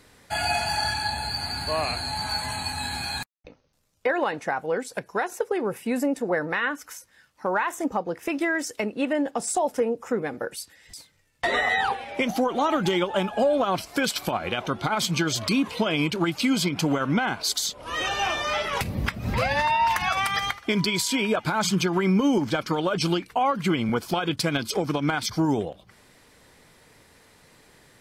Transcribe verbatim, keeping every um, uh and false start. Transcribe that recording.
Fuck. Airline travelers aggressively refusing to wear masks, harassing public figures, and even assaulting crew members. In Fort Lauderdale, an all-out fistfight after passengers deplaned refusing to wear masks. In D C, a passenger removed after allegedly arguing with flight attendants over the mask rule.